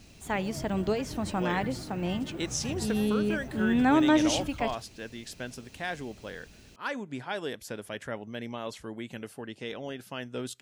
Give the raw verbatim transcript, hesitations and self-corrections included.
Isso, eram dois funcionários somente, e não, não justifica. I would be highly upset if I traveled many miles for a weekend of forty K only to find those